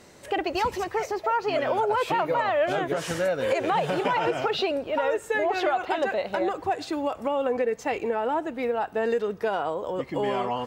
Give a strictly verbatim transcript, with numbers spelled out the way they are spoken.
It's going to be the ultimate Christmas party, and it will work out fair. No pressure there, then. It might. You might be pushing, you know, so water uphill a bit here. I'm not quite sure what role I'm going to take. You know, I'll either be like their little girl, or, you can or, be our aunt.